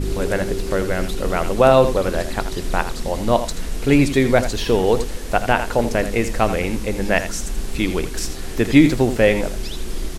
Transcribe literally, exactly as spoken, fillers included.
employee benefits programs around the world, whether they're captive backed or not. Please do rest assured that that content is coming in the next few weeks. The beautiful thing